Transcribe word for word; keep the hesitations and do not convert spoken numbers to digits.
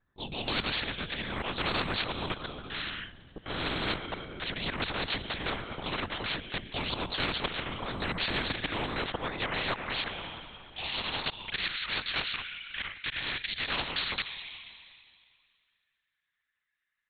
Olayı şöyle diyeyim, Adana'da yaşanmadık. Ee, evin yirmisine çıktı ya, onları poşetlik, buzla atıyoruz atıyoruz. Annem bir şeye zehir olmuyor falan, yemeği yapmış. Değil, su yatıyorsun. Yeni almışsın.